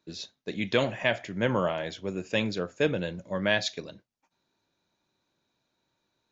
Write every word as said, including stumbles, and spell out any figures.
that you don't have to memorize whether things are feminine or masculine.